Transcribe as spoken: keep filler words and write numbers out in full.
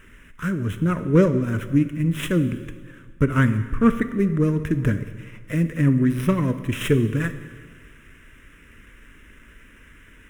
I was not well last week and showed it, but I am perfectly well today and am resolved to show that